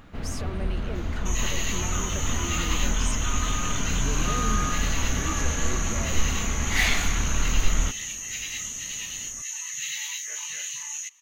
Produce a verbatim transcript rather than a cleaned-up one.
So many incompetent non-Japan leaders.